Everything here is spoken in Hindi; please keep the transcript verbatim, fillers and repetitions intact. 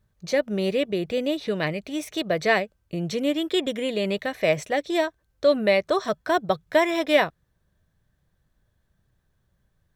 जब मेरे बेटे ने ह्यूमैनिटीज़ की बजाय इंजीनियरिंग की डिग्री लेने का फैसला किया तो मैं तो हक्का बक्का रह गया।